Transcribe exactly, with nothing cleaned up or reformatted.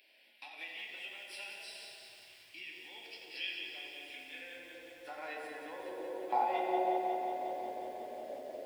Ավելի մզունացած իր ողջ ուժերն ու կարողությունները ծառայեցնելով հայ